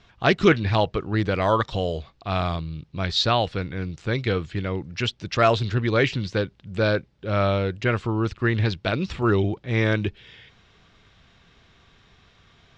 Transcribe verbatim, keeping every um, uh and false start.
I couldn't help but read that article um, myself and, and think of, you know, just the trials and tribulations that, that uh, Jennifer Ruth Green has been through. And